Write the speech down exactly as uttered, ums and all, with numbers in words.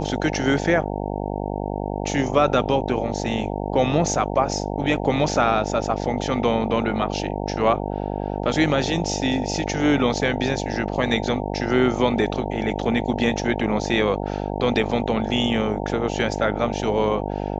ce que tu veux faire, tu vas d'abord te renseigner comment ça passe ou bien comment ça, ça, ça fonctionne dans, dans le marché, tu vois. Parce que imagine, si, si tu veux lancer un business, je prends un exemple, tu veux vendre des trucs électroniques ou bien tu veux te lancer euh, dans des ventes en ligne, euh, que ce soit sur Instagram, sur, euh,